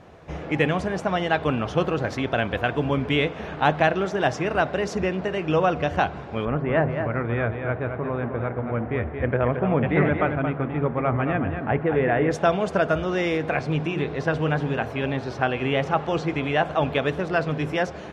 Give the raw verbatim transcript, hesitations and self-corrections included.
Y tenemos en esta mañana con nosotros, así para empezar con buen pie, a Carlos de la Sierra, presidente de Global Caja. Muy buenos días. Buenos días, gracias por lo de empezar con buen pie. Empezamos con buen pie. Eso me pasa a mí contigo por las mañanas. Hay que ver, ahí estamos tratando de transmitir esas buenas vibraciones, esa alegría, esa positividad, aunque a veces las noticias